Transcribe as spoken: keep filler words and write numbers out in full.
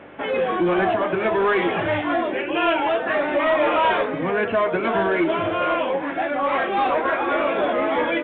We're gonna let y'all deliberate. We're gonna let y'all deliberate.